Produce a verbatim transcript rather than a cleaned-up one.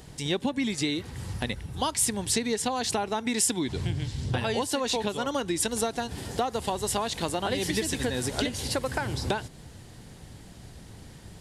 yapabileceği hani maksimum seviye savaşlardan birisi buydu. Hani o savaşı kazanamadıysanız zor. Zaten daha da fazla savaş kazanamayabilirsiniz ne yazık ki. Alexis'e bakar mısın? Ben